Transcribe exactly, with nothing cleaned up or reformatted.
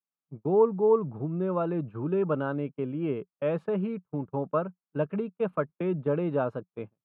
गोल गोल घूमने वाले झूले बनाने के लिए ऐसे ही ठूंठों पर लकड़ी के फट्टे जड़े जा सकते हैं।